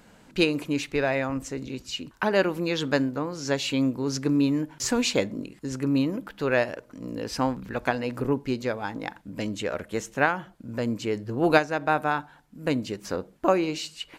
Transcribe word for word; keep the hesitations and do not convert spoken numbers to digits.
pięknie śpiewające dzieci, ale również będą z zasięgu z gmin sąsiednich, z gmin, które są w lokalnej grupie działania. Będzie orkiestra, będzie długa zabawa, będzie co pojeść,